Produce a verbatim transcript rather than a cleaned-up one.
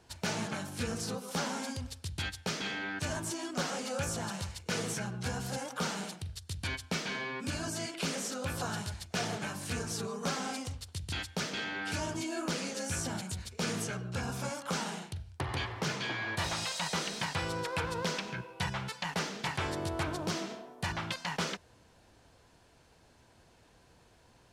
And I feel so fine. Dancing by your side is a perfect crime. Music is so fine, and I feel so right. Can you read the signs? It's a perfect crime.